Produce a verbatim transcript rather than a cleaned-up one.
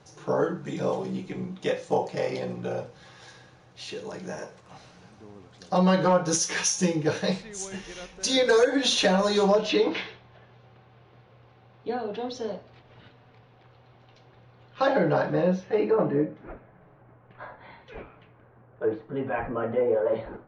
Pro, you know, you can get four K and uh, shit like that. Oh my god, disgusting, guys. Do you know whose channel you're watching? Yo, drum set. Hi ho, Nightmares. How you going, dude? I used to play back in my day, L A.